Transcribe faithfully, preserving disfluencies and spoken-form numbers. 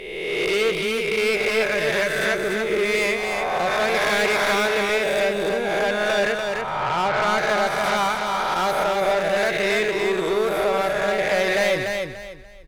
अपन कार्यकाल में सिंधु उत्तर आकाश रक्षा आ संवर्धन हेतु समर्थन कयलनि।